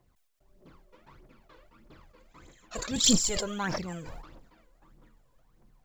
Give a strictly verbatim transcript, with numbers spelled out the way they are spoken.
Отключить все это нахрен.